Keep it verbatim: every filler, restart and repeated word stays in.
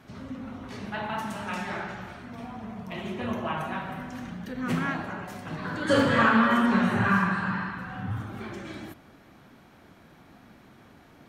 ปั้นๆนะคะเนี่ยอันนี้กระหนกวันครับจุฑามาศค่ะจุฑามาศค่ะ